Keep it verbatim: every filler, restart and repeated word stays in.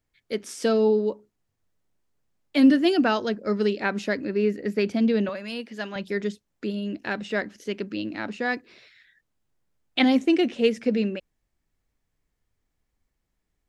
It's so... And the thing about like overly abstract movies is they tend to annoy me because I'm like, you're just being abstract for the sake of being abstract. And I think a case could be made